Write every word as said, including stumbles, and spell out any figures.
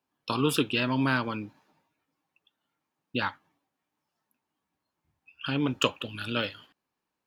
ตอนรู้สึกแย่มาก ๆ มัน อยาก ให้มันจบตรงนั้นเลยอะ